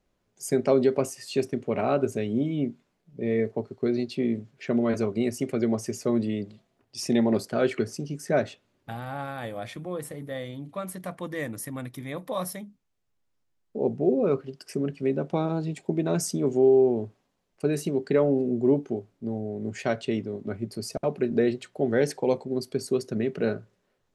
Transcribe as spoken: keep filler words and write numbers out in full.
sentar um dia para assistir as temporadas aí, é, qualquer coisa a gente chama mais alguém, assim, fazer uma sessão de, de cinema nostálgico, assim, o que que você acha? Ah, eu acho boa essa ideia, hein? Quando você tá podendo? Semana que vem eu posso, hein? Pô, boa, eu acredito que semana que vem dá pra gente combinar assim, eu vou fazer assim, vou criar um, um grupo no, no chat aí do, na rede social, pra, daí a gente conversa e coloca algumas pessoas também pra